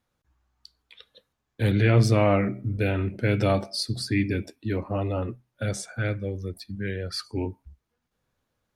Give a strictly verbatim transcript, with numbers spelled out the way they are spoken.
Eleazar ben Pedat succeeded Yohanan as head of the Tiberias school.